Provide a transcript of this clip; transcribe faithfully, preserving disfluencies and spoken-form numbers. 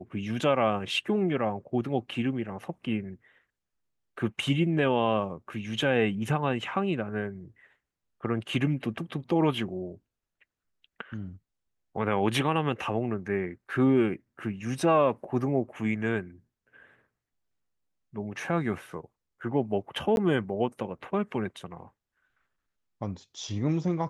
그 유자랑 식용유랑 고등어 기름이랑 섞인 그 비린내와 그 유자의 이상한 향이 나는 그런 기름도 뚝뚝 떨어지고, 음. 어, 내가 어지간하면 다 먹는데, 그, 그 유자 고등어 구이는 너무 최악이었어. 그거 먹, 처음에 먹었다가 토할 뻔했잖아. 아, 근데 지금 생각해